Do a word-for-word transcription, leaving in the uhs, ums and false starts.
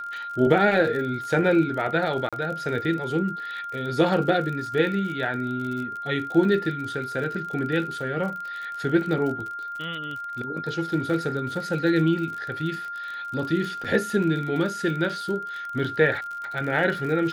وبقى السنة اللي بعدها أو بعدها بسنتين أظن، آه، ظهر بقى بالنسبة لي يعني أيقونة المسلسلات الكوميدية القصيرة في بيتنا روبوت. امم لو انت شفت المسلسل ده، المسلسل ده جميل خفيف لطيف، تحس ان الممثل نفسه مرتاح. انا عارف ان انا مش